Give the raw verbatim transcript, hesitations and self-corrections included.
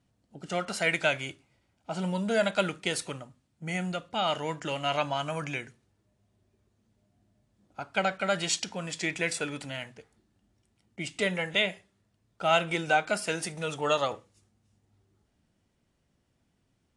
ఒక చోట సైడ్కి ఆగి అసలు ముందు వెనక లుక్ వేసుకున్నాం. మేము తప్ప ఆ రోడ్లో నర మానవుడు లేడు. అక్కడక్కడ జస్ట్ కొన్ని స్ట్రీట్ లైట్స్ వెలుగుతున్నాయంటే. ట్విస్ట్ ఏంటంటే కార్గిల్ దాకా సెల్ సిగ్నల్స్ కూడా రావు.